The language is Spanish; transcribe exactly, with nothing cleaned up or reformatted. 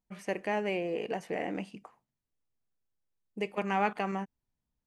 cerca de la Ciudad de México, de Cuernavaca más.